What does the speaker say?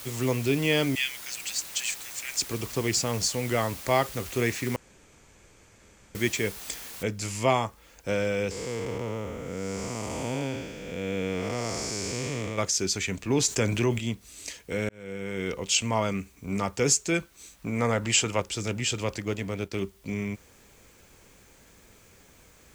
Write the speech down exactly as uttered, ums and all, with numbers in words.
W Londynie miałem okazję uczestniczyć w konferencji produktowej Samsunga Unpacked, na której firma, wiecie, dwa e, Galaxy S osiem plus, ten drugi e, otrzymałem na testy. Na najbliższe dwa, przez najbliższe dwa tygodnie będę to